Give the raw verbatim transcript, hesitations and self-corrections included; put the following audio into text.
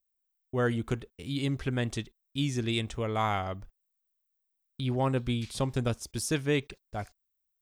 where you could implement it easily into a lab. You want to be something that's specific, that